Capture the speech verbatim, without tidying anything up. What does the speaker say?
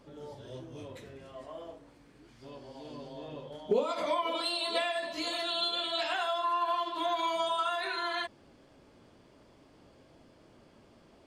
وحملت الأرض